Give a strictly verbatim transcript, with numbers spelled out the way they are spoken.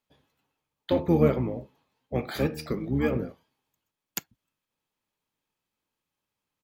Temporairement en Crète comme gouverneur.